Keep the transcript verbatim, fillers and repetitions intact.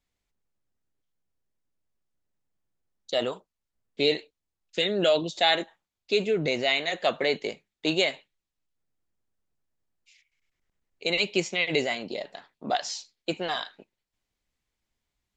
चलो, फिर film rock star के जो डिजाइनर कपड़े थे, ठीक है, इन्हें किसने डिजाइन किया था? बस इतना।